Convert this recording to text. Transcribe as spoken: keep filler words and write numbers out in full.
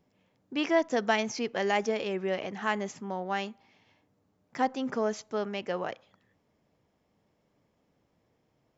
bigger turbines sweep a larger area and harness more wind, cutting cost per megawatt.